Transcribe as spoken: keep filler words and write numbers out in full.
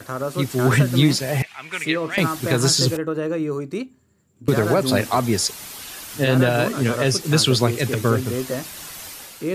people would use it. I'm going to get ranked because this is with their website, obviously. And uh, you know, as this was like at the birth of